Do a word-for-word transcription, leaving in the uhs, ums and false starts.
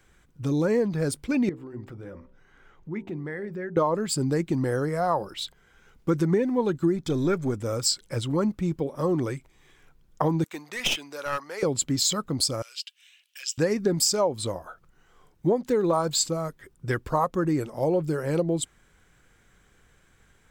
The land has plenty of room for them. We can marry their daughters and they can marry ours. But the men will agree to live with us as one people only, on the condition that our males be circumcised as they themselves are. Won't their livestock, their property, and all of their animals